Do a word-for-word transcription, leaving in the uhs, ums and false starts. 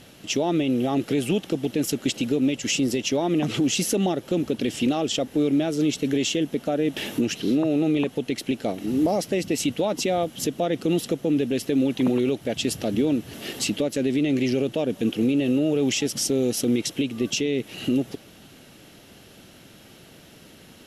Deci oameni, am crezut că putem să câștigăm meciul și în zece oameni, am reușit să marcăm către final și apoi urmează niște greșeli pe care, nu știu, nu, nu mi le pot explica. Asta este situația, se pare că nu scăpăm de blestemul ultimului loc pe acest stadion. Situația devine îngrijorătoare pentru mine, nu reușesc să, să-mi explic de ce nu